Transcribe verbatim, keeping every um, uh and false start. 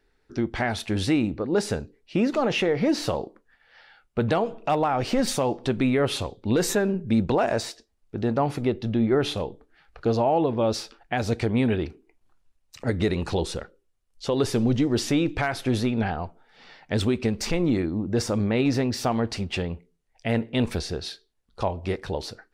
through Pastor Z. But listen, he's going to share his soap, but don't allow his soap to be your soap. Listen, be blessed, but then don't forget to do your soap, because all of us as a community are getting closer. So listen, would you receive Pastor Z now as we continue this amazing summer teaching and emphasis called Get Closer?